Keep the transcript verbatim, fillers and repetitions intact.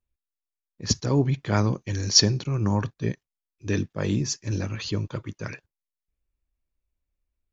Está ubicado en el centro norte del país en la región Capital.